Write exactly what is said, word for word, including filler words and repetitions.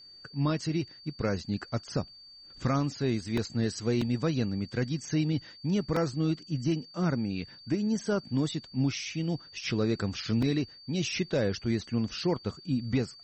к матери и праздник отца. Франция, известная своими военными традициями, не празднует и День армии, да и не соотносит мужчину с человеком в шинели, не считая, что если он в шортах и без